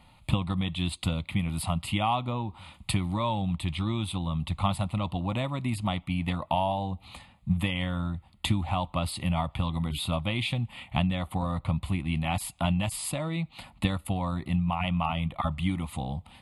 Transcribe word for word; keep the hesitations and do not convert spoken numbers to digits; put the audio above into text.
pilgrimages to Camino de Santiago, to Rome, to Jerusalem, to Constantinople, whatever these might be, they're all there to help us in our pilgrimage of salvation, and therefore are completely unnecessary, therefore, in my mind, are beautiful.